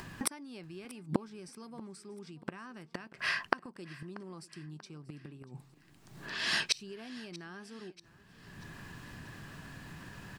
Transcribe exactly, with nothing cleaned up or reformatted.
Kácanie viery v Božie slovo mu slúži práve tak, ako keď v minulosti ničil Bibliu. Šírenie názoru